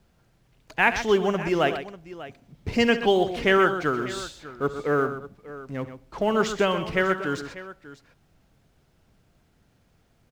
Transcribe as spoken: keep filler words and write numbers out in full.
actually one of the like pinnacle characters or, or, or you know cornerstone characters